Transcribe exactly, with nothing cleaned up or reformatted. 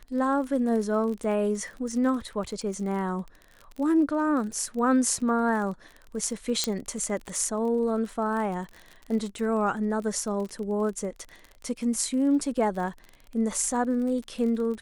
Love in those old days was not what it is now. One glance, one smile was sufficient to set the soul on fire and to draw another soul towards it, to consume together in the suddenly kindled